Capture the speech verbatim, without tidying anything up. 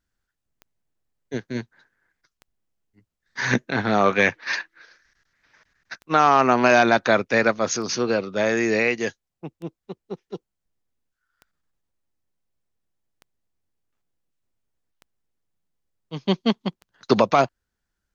Ajá, ok. No, no me da la cartera para ser un sugar daddy de ella. Tu papá.